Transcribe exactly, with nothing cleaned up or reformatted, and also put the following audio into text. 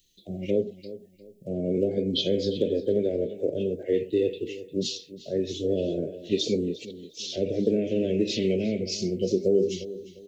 أعراض. آه، الواحد مش عايز يفضل يعتمد على القرآن والحاجات ديت والشكوك، عايز اللي هو جسم. ساعات بحب إن أنا أعتمد على جسم المناعة، بس الموضوع بيطول.